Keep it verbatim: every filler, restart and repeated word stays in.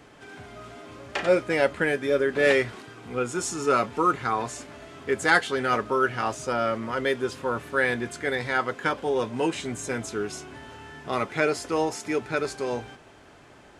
Another thing I printed the other day was this is a birdhouse. It's actually not a birdhouse. Um, I made this for a friend. It's going to have a couple of motion sensors on a pedestal, steel pedestal